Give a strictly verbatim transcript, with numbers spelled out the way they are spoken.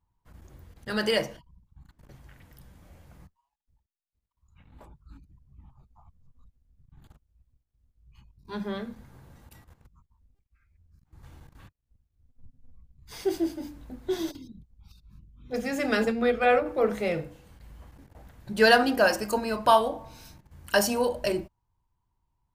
No me tires. Ujú. Es que se me hace muy raro porque yo la única vez que he comido pavo ha sido el